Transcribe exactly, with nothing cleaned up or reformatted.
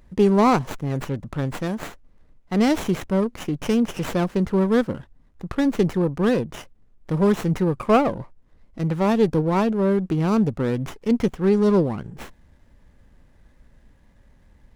"Be lost," answered the princess, and as she spoke she changed herself into a river, the prince into a bridge, the horse into a crow, and divided the wide road beyond the bridge into three little ones.